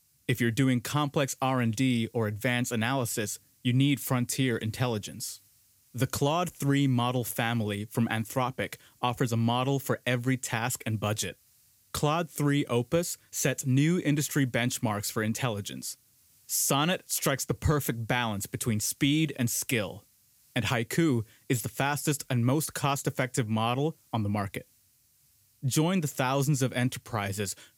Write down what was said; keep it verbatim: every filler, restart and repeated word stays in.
If you're doing complex R and D or advanced analysis, you need frontier intelligence. The Claude three model family from Anthropic offers a model for every task and budget. Claude three Opus sets new industry benchmarks for intelligence. Sonnet strikes the perfect balance between speed and skill. And Haiku is the fastest and most cost-effective model on the market. Join the thousands of enterprises